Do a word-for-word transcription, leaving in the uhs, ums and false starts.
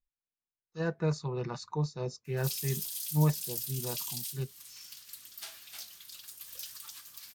Trata sobre las cosas que hacen nuestras vidas completas.